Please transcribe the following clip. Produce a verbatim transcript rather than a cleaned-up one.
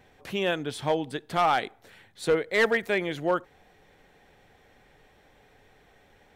pin just holds it tight. So everything is working.